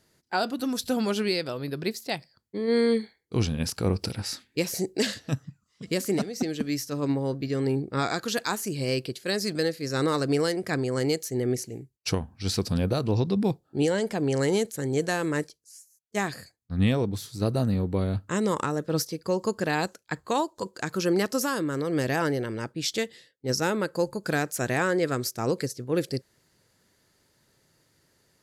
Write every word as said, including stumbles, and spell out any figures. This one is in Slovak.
Ale potom už z toho môže byť aj veľmi dobrý vzťah. Mm. Už neskoro teraz. Ja si, ja si nemyslím, že by z toho mohol byť oný. A akože asi hej, keď friends with benefits, áno, ale milenka, milenec si nemyslím. Čo? Že sa to nedá dlhodobo? Milenka, milenec sa nedá mať vzťah. No nie, lebo sú zadaní obaja. Áno, ale proste koľkokrát, a koľko, akože mňa to zaujíma, no reálne nám napíšte, mňa zaujíma, koľkokrát sa reálne vám stalo, keď ste boli v tej